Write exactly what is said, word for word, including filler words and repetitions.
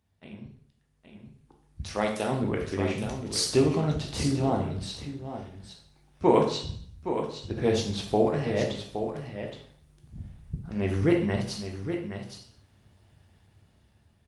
to write down the word collision. It's still gone up to two lines. Two lines. But but the person's thought ahead, thought ahead, and they've written it. And they've written it